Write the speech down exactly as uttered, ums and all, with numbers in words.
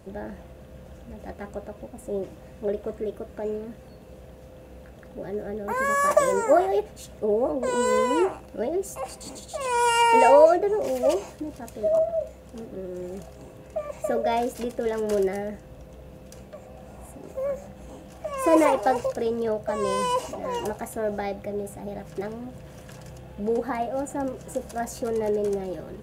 Diba? Natatakot ako kasi malikot-likot pa niya. Kung ano-ano ang kinakain. Uy, uy! Oo, oo. Uy, uy! Hello, dalo, oo. Napapil ako. So guys, dito lang muna. Sana ipag-pray nyo kami na makasurvive kami sa hirap ng buhay o sa sitwasyon namin ngayon.